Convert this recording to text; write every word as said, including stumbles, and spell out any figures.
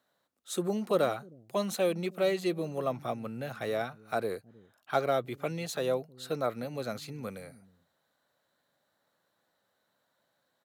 सुबुंफोरा पन्चायतनिफ्राय जेबो मुलाम्फा मोननो हाया आरो हाग्रा बिफाननि सायाव सोनारनो मोजांसिन मोनो।